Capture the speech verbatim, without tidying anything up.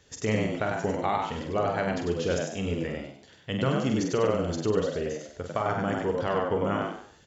standing platform options without having to adjust anything. And don't get me started on the storage space. The five micro power core mount,